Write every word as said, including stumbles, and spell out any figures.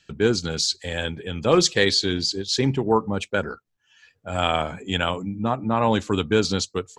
the business. And in those cases, it seemed to work much better. Uh, you know, not, not only for the business, but